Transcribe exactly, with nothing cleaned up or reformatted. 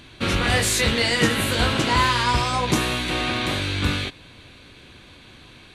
Impressionism now.